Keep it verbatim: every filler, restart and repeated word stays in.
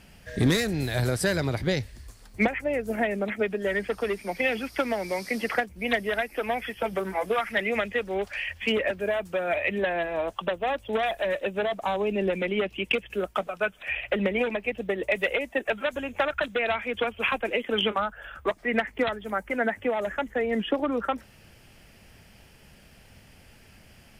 ايمان اهلا وسهلا مرحبا. مرحبا يا زهير، مرحبا بالناس الكل يسمعوا فينا. جوستومون دونك انت دخلت بينا ديريكتومون في صلب الموضوع. احنا اليوم نتابعوا في اضراب القبضات واضراب اعوان الماليه في كافه القبضات الماليه ومكاتب الاداءات. الاضراب اللي انطلق البارح يتواصل حتى لاخر الجمعه. وقت اللي نحكيو على الجمعه كنا نحكيو على خمسة ايام شغل والخمس